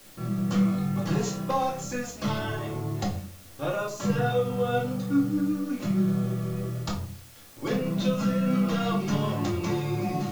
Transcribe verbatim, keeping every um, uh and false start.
This box is mine, but I'll sell one to you. Winter's in the morning.